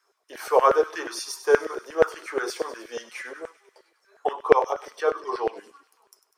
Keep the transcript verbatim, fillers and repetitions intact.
Il fera adapter le système d'immatriculation des véhicules, encore applicable aujourd'hui.